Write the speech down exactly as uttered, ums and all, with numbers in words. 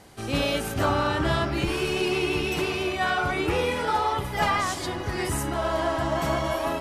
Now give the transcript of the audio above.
It's gonna be